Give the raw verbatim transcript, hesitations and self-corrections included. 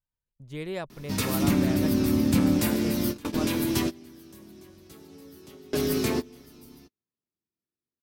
जेह्ड़े अपने द्वारा पैदा कीते जाने आह्‌ले